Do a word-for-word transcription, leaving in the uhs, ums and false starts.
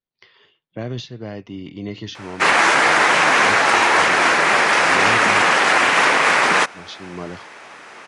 روش بعدی اینه که شما ماشین مال